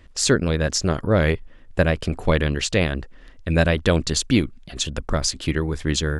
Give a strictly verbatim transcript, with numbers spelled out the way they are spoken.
"Certainly that's not right. That I can quite understand, and that I don't dispute," answered the prosecutor with reserve.